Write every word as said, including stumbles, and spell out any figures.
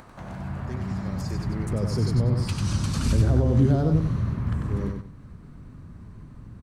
I think he's about six months. About six months. And how long have you had him?